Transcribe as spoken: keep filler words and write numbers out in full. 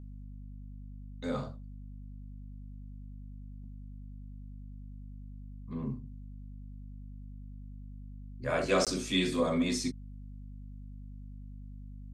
Ja. Hm. Ja, hier hast du viel so ermäßigt.